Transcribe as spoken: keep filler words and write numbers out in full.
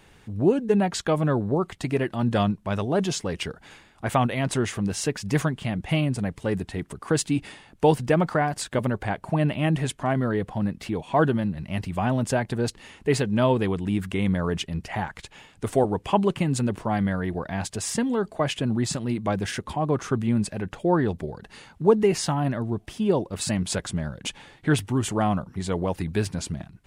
Would the next governor work to get it undone by the legislature? I found answers from the six different campaigns, and I played the tape for Christie. Both Democrats, Governor Pat Quinn and his primary opponent Tio Hardeman, an anti-violence activist, they said no, they would leave gay marriage intact. The four Republicans in the primary were asked a similar question recently by the Chicago Tribune's editorial board. Would they sign a repeal of same-sex marriage? Here's Bruce Rauner. He's a wealthy businessman.